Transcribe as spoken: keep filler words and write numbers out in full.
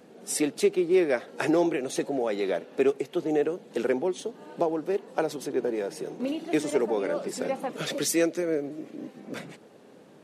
Si el cheque llega a nombre, no sé cómo va a llegar, pero estos dineros, el reembolso, va a volver a la Subsecretaría de Hacienda. Ministro, eso se lo puedo garantizar. El presidente...